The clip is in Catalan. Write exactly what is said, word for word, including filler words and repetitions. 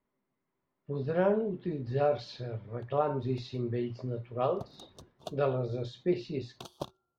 Podran utilitzar-se reclams i cimbells naturals de les espècies